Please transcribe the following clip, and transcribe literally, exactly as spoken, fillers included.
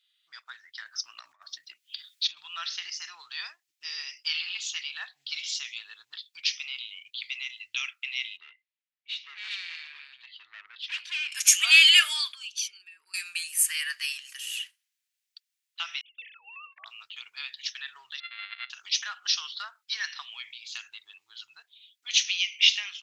yapay zeka kısmından bahsedeyim. Şimdi bunlar seri seri oluyor. E, ellili seriler giriş seviyeleridir. üç bin elli, iki bin elli, dört bin elli, işte önümüzdeki yıllarda çıkıyor. Peki üç bin elli bunlar... olduğu için mi oyun bilgisayara değildir? Tabii anlatıyorum. Evet üç bin elli olduğu için. Mesela üç bin altmış olsa yine tam oyun bilgisayarı değil benim gözümde. üç bin yetmişten